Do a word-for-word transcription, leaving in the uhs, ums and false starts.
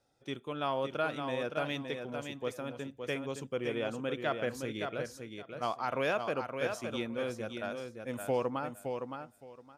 con la otra con la inmediatamente, otra, como supuestamente, como supuestamente tengo superioridad, tengo numérica, superioridad perseguirlas, perseguirlas no, a rueda, no, pero, a rueda, persiguiendo, pero persiguiendo desde, desde atrás, desde atrás en forma, en forma, en forma